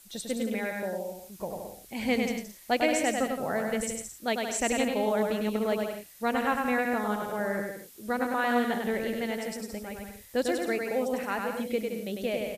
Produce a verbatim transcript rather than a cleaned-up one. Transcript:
just a numerical goal. And like I said before, this like setting a goal or being able to like run a half marathon or run a mile in under eight minutes or something, like those are great goals to have if you could make it